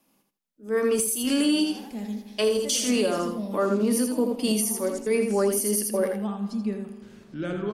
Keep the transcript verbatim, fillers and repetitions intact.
Vermicelli, a trio or musical piece for three voices or La loi